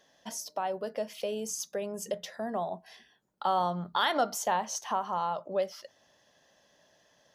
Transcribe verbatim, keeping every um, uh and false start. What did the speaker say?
by Wicca Phase Springs Eternal. Um, I'm obsessed, haha, with